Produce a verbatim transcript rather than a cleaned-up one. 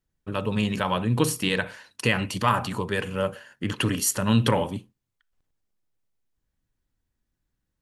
la domenica vado in costiera, che è antipatico per il turista, non trovi?